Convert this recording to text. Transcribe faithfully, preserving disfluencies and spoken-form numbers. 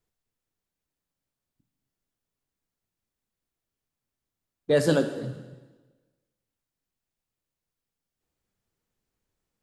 कैसे लगते हैं?